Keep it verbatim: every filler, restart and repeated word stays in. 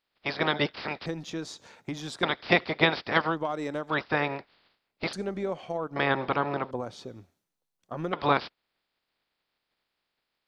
He's going to be contentious. He's just going to kick against everybody and everything. He's going to be a hard man, but I'm going to bless him. I'm going to bless him.